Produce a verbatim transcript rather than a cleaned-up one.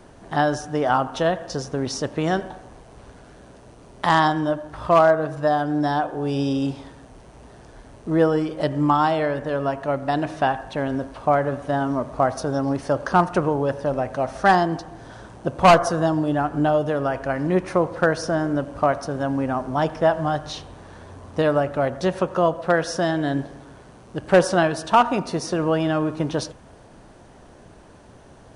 as the object, as the recipient, and the part of them that we really admire, they're like our benefactor, and the part of them or parts of them we feel comfortable with, they're like our friend. The parts of them we don't know, they're like our neutral person. The parts of them we don't like that much, they're like our difficult person. And the person I was talking to said, well, you know, we can just